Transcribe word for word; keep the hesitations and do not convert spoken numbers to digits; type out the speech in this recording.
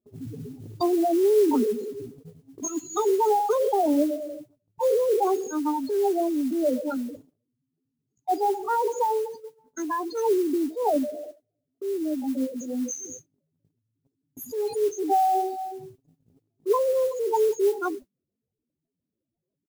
It is also about how you be good even when it exists. Starting today, many students you have